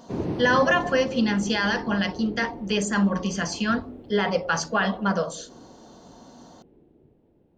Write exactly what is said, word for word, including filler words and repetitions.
La obra fue financiada con la quinta desamortización, la de Pascual Madoz.